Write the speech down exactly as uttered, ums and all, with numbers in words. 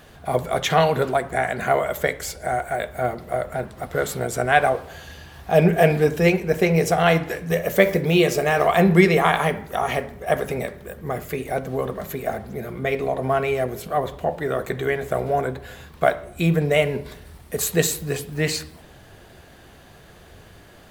of a childhood like that and how it affects a, a, a, a person as an adult. And and the thing the thing is, I that affected me as an adult, and really, I, I I had everything at my feet. I had the world at my feet. I you know made a lot of money. I was I was popular. I could do anything I wanted. But even then, it's this this this